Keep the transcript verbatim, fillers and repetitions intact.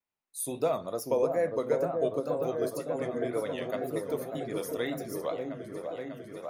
Судан располагает богатым опытом в области урегулирования конфликтов и миростроительства.